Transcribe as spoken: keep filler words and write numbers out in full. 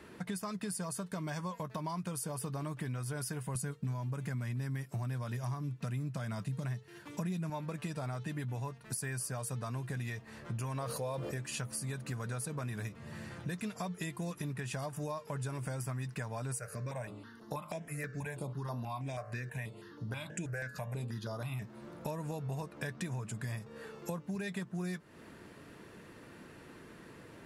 पाकिस्तान की सियासत का महवर और तमाम तर सियासतदानों की नजरें सिर्फ और सिर्फ नवंबर के महीने में होने वाली अहम तरीन तैनाती पर हैं और ये नवंबर की तैनाती भी बहुत से सियासतदानों के लिए ड्रोना ख्वाब एक शख्सियत की वजह से बनी रही। लेकिन अब एक और इंकशाफ हुआ और जनरल फैज हमीद के हवाले से खबर आई और अब ये पूरे का पूरा मामला आप देख रहे हैं, बैक टू बैक खबरें दी जा रही हैं और वो बहुत एक्टिव हो चुके हैं और पूरे के पूरे